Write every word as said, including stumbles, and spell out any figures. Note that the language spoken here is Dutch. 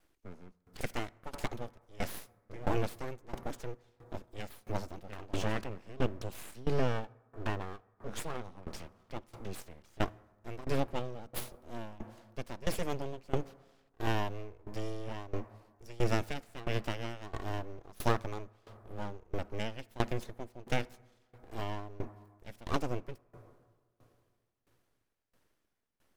Geeft hij kort antwoord yes. Do you understand that question? Of yes, was het antwoord. Ja, de zaak een hele docile, bijna opgeslagen houden. Klopt, die sfeer. Ja. En dat is ook wel het, uh, de traditie van Donald Trump, um, die um, zich in zijn vijftigjarige carrière um, als zakenman wel met meer rechtszaken is geconfronteerd. Um, heeft er altijd een punt